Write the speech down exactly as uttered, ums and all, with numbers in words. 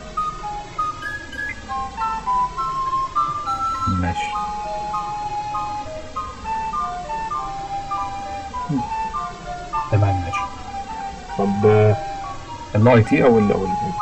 ماشي. تمام ماشي. طب الاي تي او ال او ال